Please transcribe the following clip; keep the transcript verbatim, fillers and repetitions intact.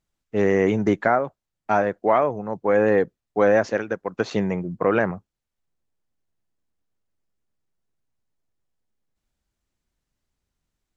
eh, indicados, adecuados, uno puede, puede hacer el deporte sin ningún problema.